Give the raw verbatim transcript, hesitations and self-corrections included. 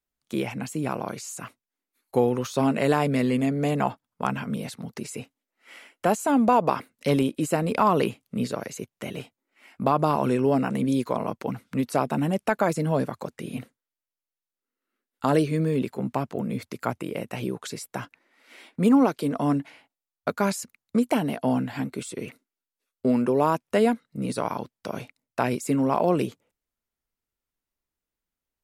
kiehnasi jaloissa. Koulussa on eläimellinen meno, vanha mies mutisi. Tässä on Baba, eli isäni Ali, Niso esitteli. Baba oli luonani viikonlopun. Nyt saatan hänet takaisin hoivakotiin. Ali hymyili, kun papu nyhti katieitä hiuksista. Minullakin on, kas, mitä ne on, hän kysyi. Undulaatteja, Niso auttoi. Tai sinulla oli.